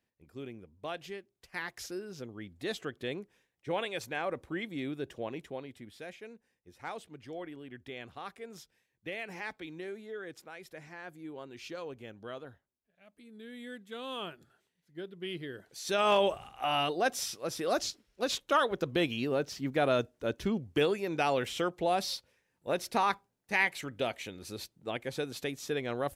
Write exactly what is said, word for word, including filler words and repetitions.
including the budget, taxes, and redistricting. Joining us now to preview the twenty twenty-two session is House Majority Leader Dan Hawkins. Dan, Happy New Year. It's nice to have you on the show again, brother. Happy New Year, John. It's good to be here. So uh, let's let's see. Let's let's start with the biggie. Let's. You've got a, a two billion dollars surplus. Let's talk tax reductions. This, like I said, the state's sitting on roughly